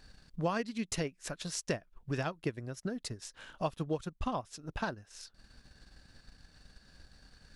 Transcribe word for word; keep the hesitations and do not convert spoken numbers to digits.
Why did you take such a step without giving us notice, after what had passed at the palace?"